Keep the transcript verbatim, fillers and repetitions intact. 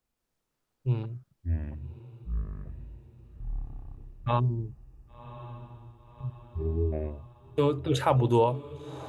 嗯，嗯，啊，哦，都都差不多。